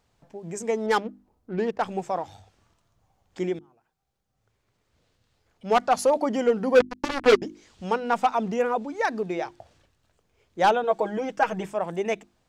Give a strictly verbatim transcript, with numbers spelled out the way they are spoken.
gis nga ñam luy tax mu farox climat la moo tax soo ko jëloon dugal bi mën na fa am diiran bu yàgg du yàqu yàlla na ko luy tax di farox di nekk